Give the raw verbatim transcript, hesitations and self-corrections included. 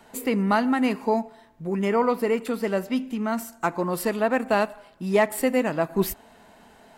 Este mal manejo vulneró los derechos de las víctimas a conocer la verdad y acceder a la justicia.